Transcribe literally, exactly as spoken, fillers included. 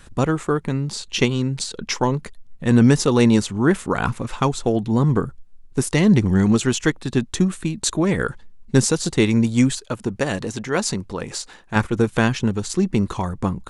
butter firkins, chains, a trunk, and a miscellaneous riffraff of household lumber. The standing room was restricted to two feet square, necessitating the use of the bed as a dressing place after the fashion of a sleeping car bunk.